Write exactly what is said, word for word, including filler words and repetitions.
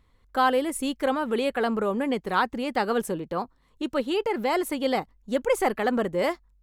காலைல சீக்கிரமா வெளிய கிளம்புறோம்னு நேத்து ராத்திரியே தகவல் சொல்லிட்டோம். இப்போ ஹீட்டர் வேல செய்யல, எப்படி சார் கிளம்புறது?